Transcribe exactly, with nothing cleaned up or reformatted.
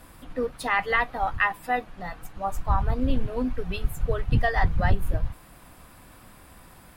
To Charlotte Arfvedsson was commonly known to be his political advisor.